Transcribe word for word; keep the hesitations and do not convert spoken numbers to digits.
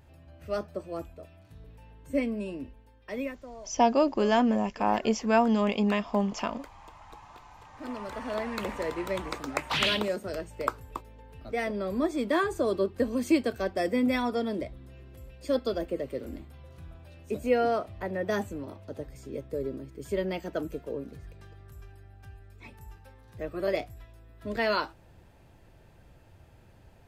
Sago Gula Melaka is well known in my hometown.